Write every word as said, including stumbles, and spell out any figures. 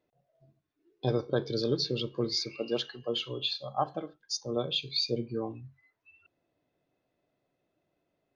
Этот проект резолюции уже пользуется поддержкой большого числа авторов, представляющих все регионы.